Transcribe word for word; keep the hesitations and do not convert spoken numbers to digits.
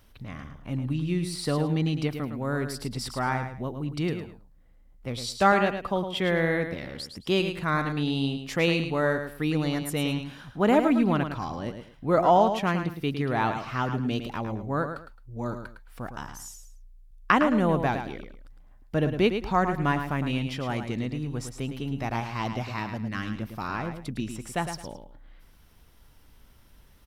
now, and we use so many different words to describe what we do. There's startup culture, there's the gig economy, trade work, freelancing, whatever you want to call it. We're all trying to figure out how to make our work work for us. I don't know about you, but a big part of my financial identity was thinking that I had to have a nine to five to be successful.